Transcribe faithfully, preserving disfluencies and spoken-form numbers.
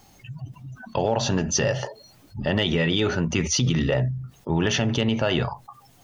ɣur-s nettat, anagar yiwet n tidet i yellan, ulac amkan i tayeḍ.